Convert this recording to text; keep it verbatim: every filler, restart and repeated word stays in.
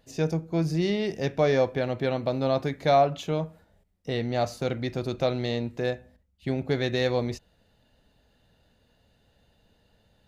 Ho iniziato così e poi ho piano piano abbandonato il calcio e mi ha assorbito totalmente. Chiunque vedevo mi